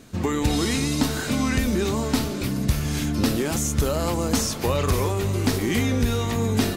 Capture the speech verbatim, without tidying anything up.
Былых времен не осталось порой имен.